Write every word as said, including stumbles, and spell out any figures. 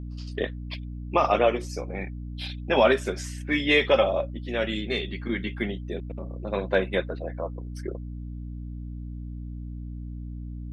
して。まあ、あるあるっすよね。でもあれですよ、水泳からいきなりね、陸、陸にっていうのはなかなか大変やったんじゃないかなと思うんですけど。